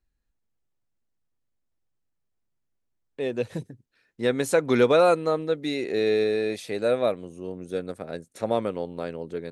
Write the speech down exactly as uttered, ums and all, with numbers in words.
Evet. Ya mesela global anlamda bir e, şeyler var mı Zoom üzerine falan? Hani tamamen online olacak.